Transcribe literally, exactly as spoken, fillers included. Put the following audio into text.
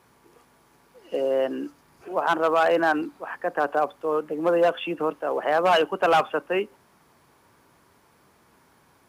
waxaan rabaa inaan wax ka taataabto degmada Yaaqshiid horta waxyaabaha ay ku talaabsatay